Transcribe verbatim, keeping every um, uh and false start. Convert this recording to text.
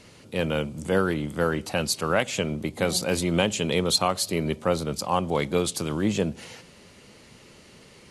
in a very, very tense direction because, as you mentioned, Amos Hochstein, the president's envoy, goes to the region.